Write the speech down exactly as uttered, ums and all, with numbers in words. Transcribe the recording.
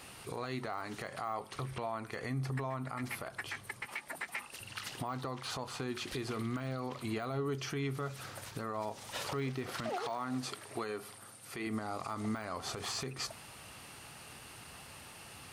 lay down, get out of blind, get into blind and fetch. My dog Sausage is a male yellow retriever. There are three different kinds with female and male, so six